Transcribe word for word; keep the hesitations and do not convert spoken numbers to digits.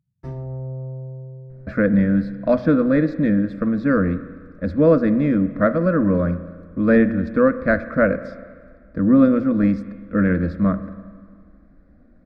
Red News, I'll show the latest news from Missouri, as well as a new private letter ruling related to historic tax credits. The ruling was released earlier this month.